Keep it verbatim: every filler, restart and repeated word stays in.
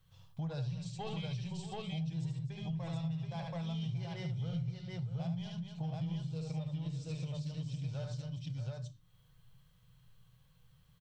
por agentes políticos com desempenho parlamentar relevante, relevante com o uso dessa natureza sendo utilizados, sendo utilizados